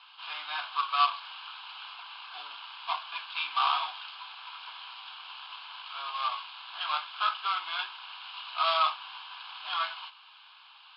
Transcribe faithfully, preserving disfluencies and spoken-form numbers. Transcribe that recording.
Saying that for about, oh, about fifteen miles. So, uh, anyway, truck's going good. Uh, anyway.